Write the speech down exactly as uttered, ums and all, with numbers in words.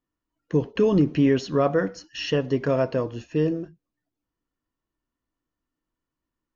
Pour Tony Pierce-Roberts, chef décorateur du film.